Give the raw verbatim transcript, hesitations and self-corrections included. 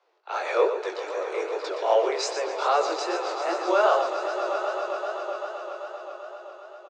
I hope that you are able to always think positive and well.